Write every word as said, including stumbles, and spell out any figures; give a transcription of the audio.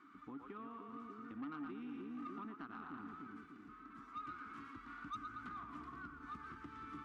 pocok emanaldi honetara.